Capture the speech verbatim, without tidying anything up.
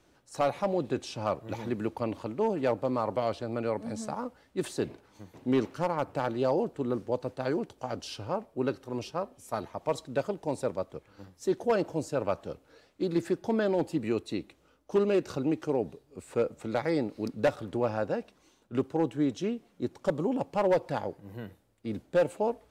صالحه مده شهر. الحليب لو كان نخلوه يا ربما أربعة وعشرين ثمانية وأربعين ساعه يفسد. مي القرعه تاع الياغورت ولا البواطه تاع الياغورت تقعد شهر ولا اكثر من شهر صالحه باسكو داخل كونسيرفاتور. سي كوا ان كونسيرفاتور اللي في كوم ان انتيبيوتيك، كل ما يدخل ميكروب في, في العين وداخل الدواء هذاك لو برودوي يجي يتقبلوا لا باروا تاعو. il perfore